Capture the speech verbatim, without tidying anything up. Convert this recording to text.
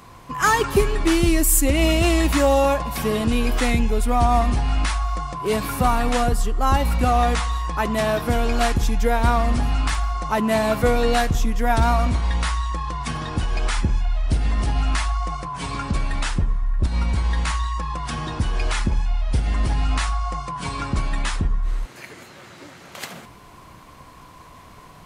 I can be a savior if anything goes wrong. If I was your lifeguard, I'd never let you drown. I'd never let you drown.